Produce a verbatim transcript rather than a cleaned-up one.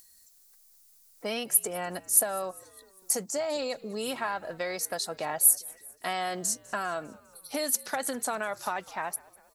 Thanks, Dan. So today we have a very special guest, and um, his presence on our podcast